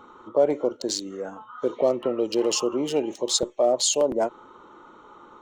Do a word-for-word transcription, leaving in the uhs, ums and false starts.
Un po' di cortesia, per quanto un leggero sorriso gli fosse apparso agli angoli.